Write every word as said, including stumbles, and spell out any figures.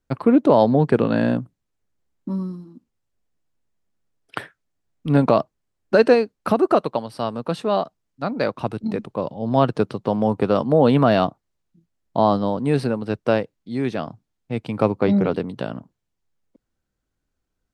あ来るとは思うけどね。うん。なんか、大体株価とかもさ、昔は、なんだよ株っうん。てとか思われてたと思うけど、もう今や、あの、ニュースでも絶対言うじゃん。平均株価いくらうん。でみたいな。